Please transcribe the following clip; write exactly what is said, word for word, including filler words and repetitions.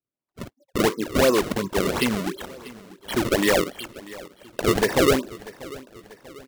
refugiados junto a los indios, sus aliados, regresaron